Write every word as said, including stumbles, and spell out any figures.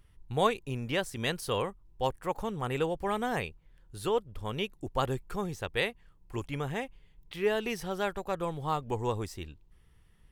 মই ইণ্ডিয়া চিমেণ্টছৰ পত্ৰখন মানি ল'ব পৰা নাই য'ত ধোনীক উপাধ্যক্ষ হিচাপে প্ৰতি মাহে তিয়াল্লিছ হাজাৰ টকা দৰমহা আগবঢ়োৱা হৈছিল।